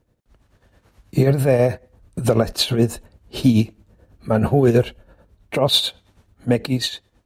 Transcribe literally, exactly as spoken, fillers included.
I'r dde ddyletswydd hi, mae'n hwyr, dros megis